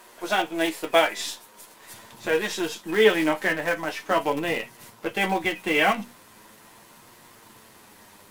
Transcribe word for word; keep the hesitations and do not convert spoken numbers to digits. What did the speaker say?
was underneath the base. So this is really not going to have much problem there. But then we'll get down